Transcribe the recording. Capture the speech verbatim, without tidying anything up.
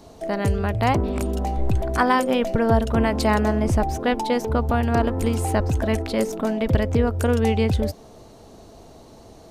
అనమాట. అలాగే ఇప్పటి వరకు నా ఛానల్ని సబ్స్క్రైబ్ చేసుకోకపోయిన వాళ్ళు ప్లీజ్ సబ్స్క్రైబ్ చేసుకోండి. ప్రతి ఒక్కరూ వీడియో చూస్తే